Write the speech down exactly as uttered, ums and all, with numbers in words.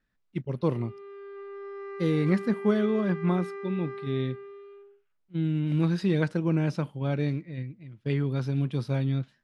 y por turno. En este juego es más como que, mm, no sé si llegaste alguna vez a jugar en, en- en Facebook hace muchos años.